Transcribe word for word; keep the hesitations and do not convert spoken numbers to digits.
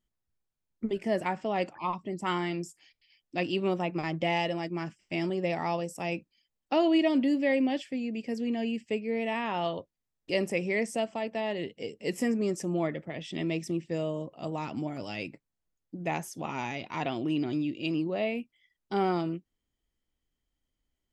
because I feel like oftentimes, like even with like my dad and like my family, they are always like, oh, we don't do very much for you because we know you figure it out. And to hear stuff like that, it, it, it sends me into more depression. It makes me feel a lot more like that's why I don't lean on you anyway. Um,